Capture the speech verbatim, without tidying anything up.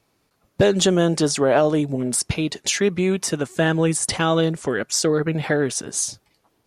Benjamin Disraeli once paid tribute to the family's talent for absorbing heiresses.